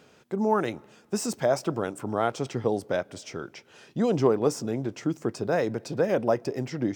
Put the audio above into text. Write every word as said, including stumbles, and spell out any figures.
Good morning. This is Pastor Brent from Rochester Hills Baptist Church. You enjoy listening to Truth for Today, but today I'd like to introduce